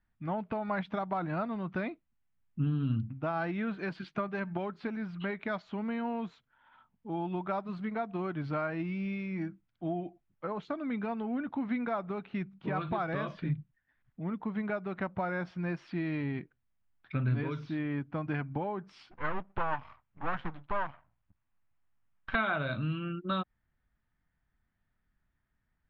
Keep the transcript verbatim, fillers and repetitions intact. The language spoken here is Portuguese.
não estão mais trabalhando, não tem? Hum, Daí os- esses Thunderbolts, eles meio que assumem os, o lugar dos Vingadores. Aí, o, eu, se eu não me engano, o único Vingador que, que pô, que top. aparece, o único Vingador que aparece nesse, Thunderbolts. nesse Thunderbolts é o Thor. Gosta do Thor? Cara, hum, não.